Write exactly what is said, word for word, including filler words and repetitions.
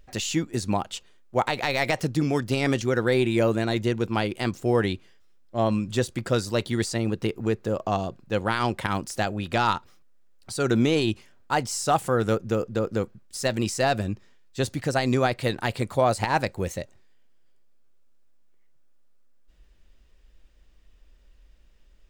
to shoot as much. Well, I, I got to do more damage with a radio than I did with my M forty, um, just because, like you were saying, with the with the uh, the round counts that we got. So to me, I'd suffer the the the, the seventy-seven just because I knew I can I could cause havoc with it.